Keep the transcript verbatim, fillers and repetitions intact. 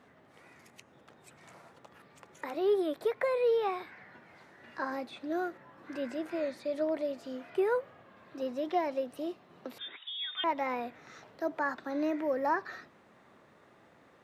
अरे ये क्या कर रही है? आज ना दीदी फिर से रो रही थी। क्यों? दीदी कह रही थी उसको आ रहा है, तो पापा ने बोला